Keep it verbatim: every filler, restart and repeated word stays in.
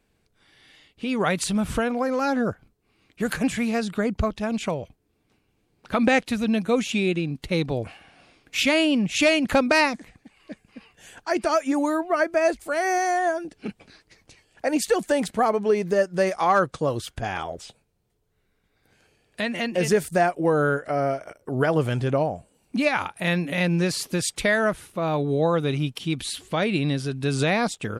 He writes him a friendly letter. Your country has great potential. Come back to the negotiating table. Shane, Shane, come back. I thought you were my best friend. And he still thinks probably that they are close pals. And, and As and, if that were uh, relevant at all. Yeah, and, and this, this tariff uh, war that he keeps fighting is a disaster.